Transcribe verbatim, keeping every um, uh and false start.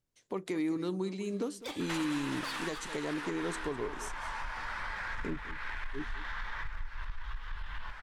porque vi unos muy lindos y, y la chica ya me tiene los colores.